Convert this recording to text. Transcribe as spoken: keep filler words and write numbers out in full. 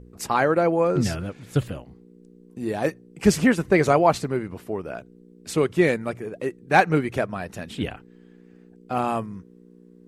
tired I was. No, that's a film. Yeah, because here's the thing: is I watched the movie before that, so again, like it, that movie kept my attention. Yeah. Um,